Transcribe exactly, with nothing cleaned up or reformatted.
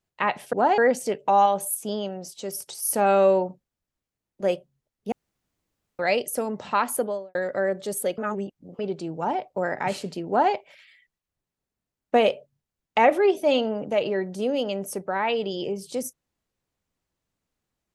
at first it all seems just so like, yeah, right. So impossible or, or just like, Mom, we want me to do what, or I should do what. But everything that you're doing in sobriety is just